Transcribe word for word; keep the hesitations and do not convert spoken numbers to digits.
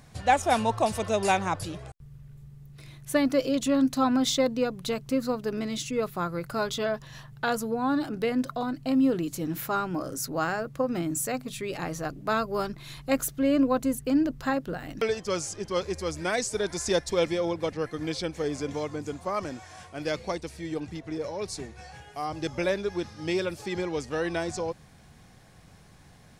That's why I'm more comfortable and happy. Senator Adrian Thomas shared the objectives of the Ministry of Agriculture as one bent on emulating farmers, while Permanent Secretary Isaac Bagwan explained what is in the pipeline. It was, it was, it was nice today to see a twelve-year-old got recognition for his involvement in farming, and there are quite a few young people here also. Um, the blend with male and female was very nice.